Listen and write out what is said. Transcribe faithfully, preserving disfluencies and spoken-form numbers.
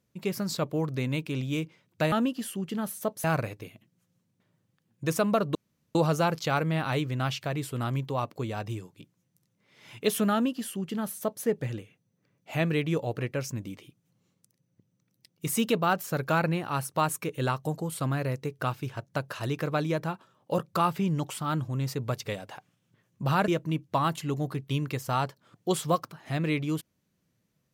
Communication support देने के लिए तैयारी की सूचना सब तैयार रहते हैं। दिसंबर दो हज़ार चार में आई विनाशकारी सुनामी तो आपको याद ही होगी। इस सुनामी की सूचना सबसे पहले हैम रेडियो ऑपरेटर्स ने दी थी। इसी के बाद सरकार ने आसपास के इलाकों को समय रहते काफी हद तक खाली करवा लिया था और काफी नुकसान होने से बच गया था। भारत अपनी पांच लोगों की टीम के साथ उस वक्त हैम रेडियो